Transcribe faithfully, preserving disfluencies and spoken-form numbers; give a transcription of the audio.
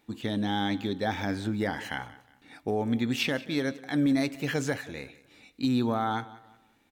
وكان جودها زوياخا ومن دي بشابيرة أمينايت كي خزخله إيوا